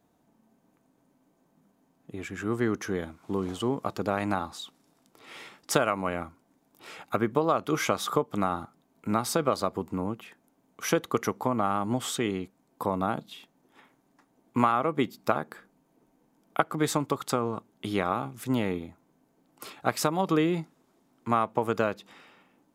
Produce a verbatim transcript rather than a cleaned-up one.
Ježiš ju vyučuje, Luizu, a teda aj nás. Dcera moja, aby bola duša schopná na seba zabudnúť, všetko, čo koná, musí konať, má robiť tak, ako by som to chcel ja v nej. Ak sa modlí, má povedať,